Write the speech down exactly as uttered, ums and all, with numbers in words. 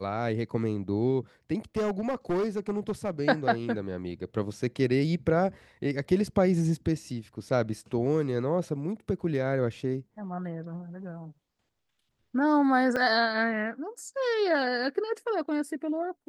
lá e recomendou. Tem que ter alguma coisa que eu não tô sabendo ainda, minha amiga, pra você querer ir pra eh, aqueles países específicos, sabe? Estônia, nossa, muito peculiar, eu achei. É maneiro, é legal. Não, mas é, é, é, não sei, é, é que nem eu te falei, eu conheci pelo Orkut.